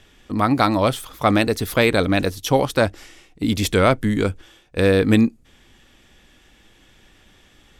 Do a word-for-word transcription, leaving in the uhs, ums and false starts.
mange gange også fra mandag til fredag eller mandag til torsdag i de større byer. Men